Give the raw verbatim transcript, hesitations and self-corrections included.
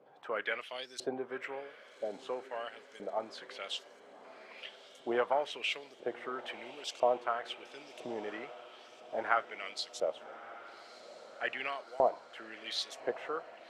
to identify this individual, and so far have been unsuccessful. We have also shown the picture to numerous contacts within the community and have been unsuccessful. I do not want to release this picture